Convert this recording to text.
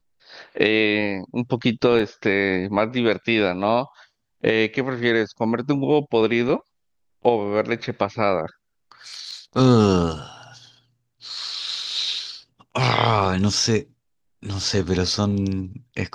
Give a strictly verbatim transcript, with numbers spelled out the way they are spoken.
eh, un poquito este, más divertida, ¿no? Eh, ¿qué prefieres? ¿Comerte un huevo podrido o beber leche pasada? Ah, ah, no sé, no sé, pero son, es